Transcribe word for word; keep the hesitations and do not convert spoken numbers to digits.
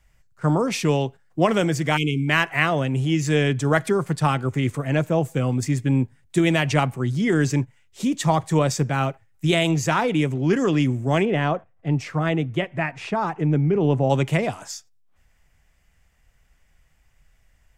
commercial. One of them is a guy named Matt Allen. He's a director of photography for N F L Films. He's been doing that job for years. And he talked to us about the anxiety of literally running out and trying to get that shot in the middle of all the chaos.